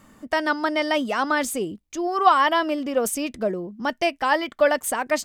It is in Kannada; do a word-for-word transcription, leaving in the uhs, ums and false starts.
ಅಂತ ನಮ್ಮನ್ನೆಲ್ಲ ಯಾಮಾರ್ಸಿ ಚೂರೂ ಆರಾಮಿಲ್ದಿರೋ ಸೀಟ್‌ಗಳು ಮತ್ತೆ ಕಾಲಿಟ್ಕೊಳಕ್ ಸಾಕಷ್ಟ್